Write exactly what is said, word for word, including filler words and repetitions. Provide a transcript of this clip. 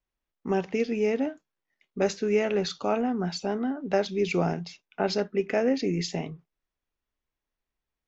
Martí Riera va estudiar a l'Escola Massana d'Arts Visuals, Arts Aplicades i Disseny.